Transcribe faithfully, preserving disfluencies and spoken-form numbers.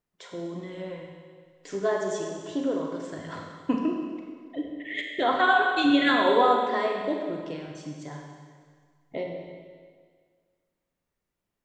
저 오늘 두 가지 지금 팁을 얻었어요. 저 하얼빈이랑 어바웃 타임 꼭 볼게요 진짜. 예.